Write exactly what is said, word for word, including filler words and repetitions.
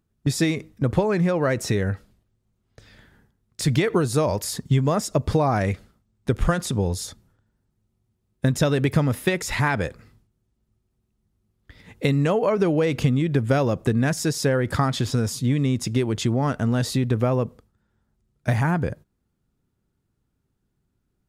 You see, Napoleon Hill writes here, to get results, you must apply the principles until they become a fixed habit. In no other way can you develop the necessary consciousness you need to get what you want unless you develop a habit.